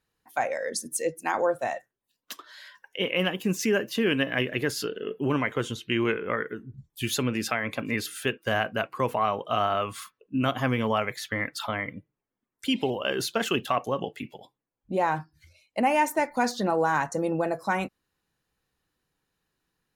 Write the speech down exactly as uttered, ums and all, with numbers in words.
fires. It's it's not worth it. And I can see that too. And I, I guess one of my questions would be, are, do some of these hiring companies fit that that profile of not having a lot of experience hiring people, especially top level people? Yeah. And I ask that question a lot. I mean, when a client